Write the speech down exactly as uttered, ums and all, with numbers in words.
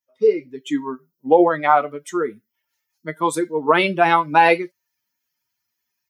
pig that you were lowering out of a tree, because it will rain down maggots.